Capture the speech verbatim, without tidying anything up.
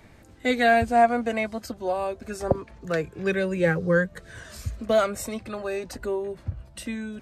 Hey guys, I haven't been able to vlog because I'm like literally at work, but I'm sneaking away to go to